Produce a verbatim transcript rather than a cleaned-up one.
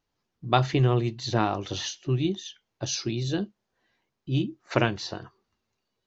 Va finalitzar els estudis a Suïssa i França.